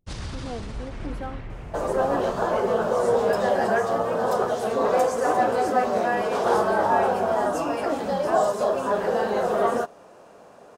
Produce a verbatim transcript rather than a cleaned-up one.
就是我们可以互相相互